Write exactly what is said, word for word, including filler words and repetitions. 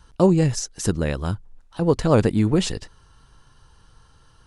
"Oh yes," said Layla. "I will tell her that you wish it."